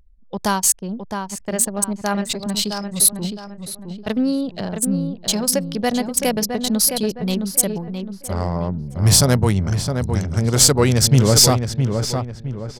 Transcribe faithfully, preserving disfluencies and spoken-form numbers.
Otázky, otázky, které se vlastně ptáme všech našich hostů. První zní, čeho se v kybernetické bezpečnosti nejvíce bojí? My se nebojíme. My se nebojíme. Ten, kdo se bojí, nesmí do lesa.